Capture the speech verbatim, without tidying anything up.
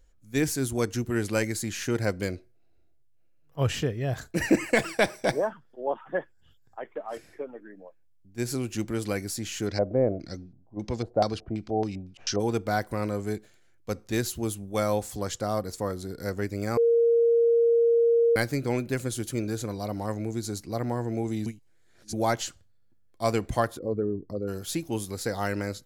This is what Jupiter's Legacy should have been. Oh, shit, yeah. Yeah, well, I, I couldn't agree more. This is what Jupiter's Legacy should have been. A group of established people. You show the background of it, but this was well flushed out as far as everything else. I think the only difference between this and a lot of Marvel movies is a lot of Marvel movies, you watch other parts, other other sequels, let's say Iron Man,